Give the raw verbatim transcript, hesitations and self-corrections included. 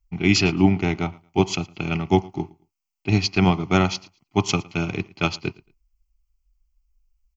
ka ise lungega potsatajana kokku, tehes temaga pärast potsataja etteastet.